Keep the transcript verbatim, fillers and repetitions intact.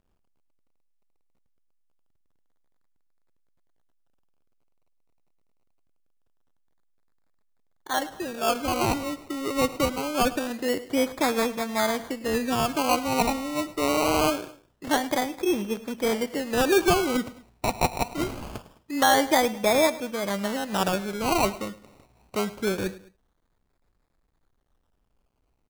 Assim, obviamente, você não gosta muito desse casal da Mara dois, uma palavra você vai entrar em crise, porque ele também não são muito. Mas a ideia do dorama é maravilhosa, porque